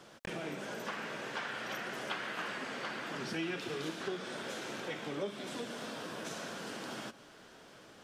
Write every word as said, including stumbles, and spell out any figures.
Enseña productos ecológicos.